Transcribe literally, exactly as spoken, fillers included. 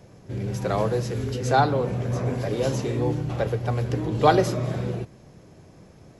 Administradores en el Chizal o en la Secretaría han sido perfectamente puntuales.